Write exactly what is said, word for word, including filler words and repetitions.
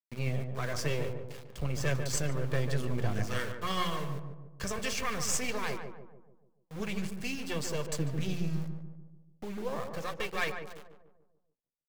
Again, like I said, twenty-seventh December, day just with me down there. Um, cause I'm just trying to see, like, what do you feed yourself to be who you are? Cause I think, like,